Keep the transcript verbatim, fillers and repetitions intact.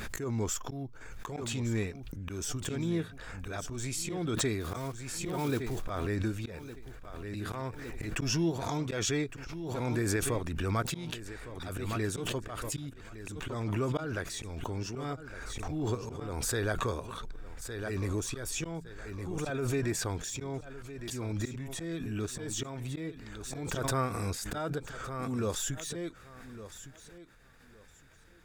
que Moscou continuait de soutenir la position de Téhéran dans les pourparlers de Vienne. L'Iran est toujours engagé dans des efforts diplomatiques avec les autres parties du plan global d'action conjoint pour relancer l'accord. Les négociations pour la levée des sanctions qui ont débuté le seize janvier ont atteint un stade où leur succès